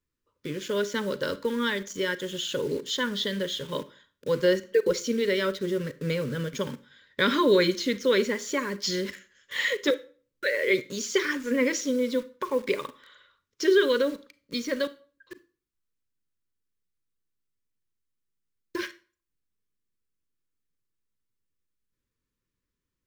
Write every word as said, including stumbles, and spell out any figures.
比如说像我的肱二肌啊，就是手上伸的时候，我的对我心率的要求就没没有那么重。然后我一去做一下下肢，就对一下子那个心率就爆表，就是我都以前都